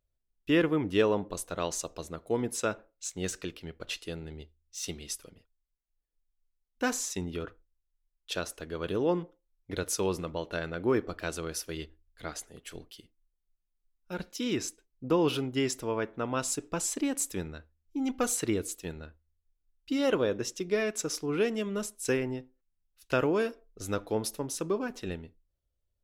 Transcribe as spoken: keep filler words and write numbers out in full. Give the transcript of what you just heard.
Первым делом постарался познакомиться с несколькими почтенными семействами. «Да, сеньор», – часто говорил он, грациозно болтая ногой и показывая свои красные чулки. «Артист должен действовать на массы посредственно и непосредственно. Первое достигается служением на сцене, второе – знакомством с обывателями.